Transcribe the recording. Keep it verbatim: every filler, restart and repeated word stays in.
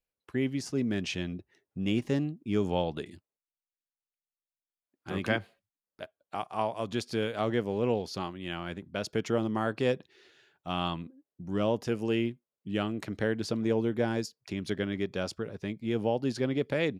previously mentioned Nathan Eovaldi. I okay. Think he, I'll, I'll just, uh, I'll give a little something, you know, I think best pitcher on the market, um, relatively young compared to some of the older guys. Teams are going to get desperate. I think Eovaldi's going to get paid.